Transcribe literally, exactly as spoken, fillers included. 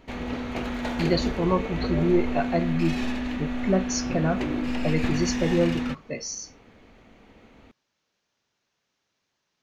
Il a cependant contribué à allier le Tlaxcala avec les Espagnols de Cortés.